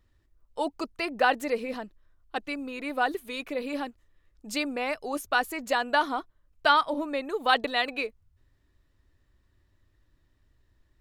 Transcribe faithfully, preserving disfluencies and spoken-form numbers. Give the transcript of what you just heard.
ਉਹ ਕੁੱਤੇ ਗਰਜ ਰਹੇ ਹਨ ਅਤੇ ਮੇਰੇ ਵੱਲ ਵੇਖ ਰਹੇ ਹਨ। ਜੇ ਮੈਂ ਉਸ ਪਾਸੇ ਜਾਂਦਾ ਹਾਂ ਤਾਂ ਉਹ ਮੈਨੂੰ ਵੱਢ ਲੈਣਗੇ।